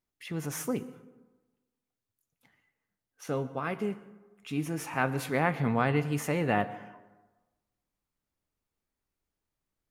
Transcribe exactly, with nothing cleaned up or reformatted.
She was asleep. So why did Jesus have this reaction? Why did he say that?